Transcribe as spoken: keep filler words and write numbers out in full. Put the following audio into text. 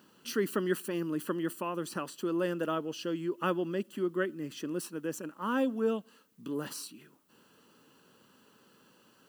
Tree from your family, from your father's house to a land that I will show you. I will make you a great nation. Listen to this. And I will bless you.